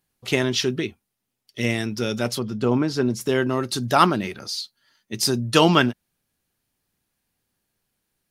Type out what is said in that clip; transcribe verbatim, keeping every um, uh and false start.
can and should be. And uh, that's what the dome is, and it's there in order to dominate us. It's a domin